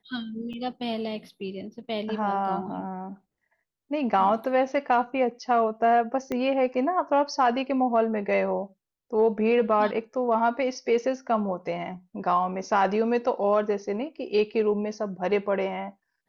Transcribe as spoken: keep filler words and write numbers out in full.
हाँ, मेरा पहला एक्सपीरियंस है, पहली बार हाँ गाँव आई। हाँ। नहीं, गांव तो वैसे काफी अच्छा होता है, बस ये है कि ना तो आप शादी के माहौल में गए हो तो वो भीड़ भाड़, हाँ एक तो वहां पे स्पेसेस कम होते हैं गांव में। शादियों में तो और जैसे नहीं कि एक ही रूम में सब भरे पड़े हैं,